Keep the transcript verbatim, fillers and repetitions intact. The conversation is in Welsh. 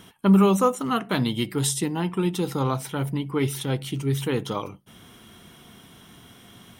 Ymroddodd yn arbennig i gwestiynau gwleidyddol a threfnu gweithdai cydweithredol.